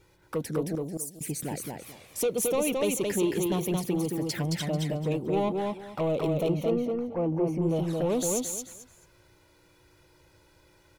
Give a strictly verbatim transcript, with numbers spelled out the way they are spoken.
go to go to the war of his life. So the story basically is nothing to do with the Changcheng, the Great War, or invasion, or losing the horse.